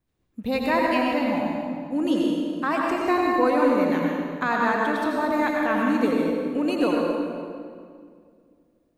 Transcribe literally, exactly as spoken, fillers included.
ᱵᱷᱮᱜᱟᱨ ᱮᱱᱨᱮᱦᱚᱸ, ᱩᱱᱤ ᱟᱡ ᱪᱮᱛᱟᱱ ᱜᱚᱭᱚᱱ ᱞᱮᱱᱟ ᱟᱨ ᱨᱟᱡᱽᱡᱚᱥᱚᱵᱷᱟ ᱨᱮᱭᱟᱜ ᱠᱟᱹᱦᱱᱤ ᱨᱮ ᱩᱱᱤ ᱫᱚ